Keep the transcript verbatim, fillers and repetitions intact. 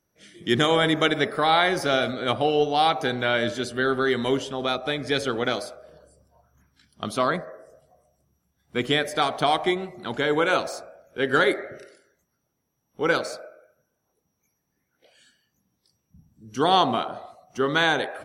You know anybody that cries uh, a whole lot and uh, is just very, very emotional about things? Yes, sir. What else? I'm sorry? They can't stop talking? Okay, what else? They're great. What else? Drama, dramatic,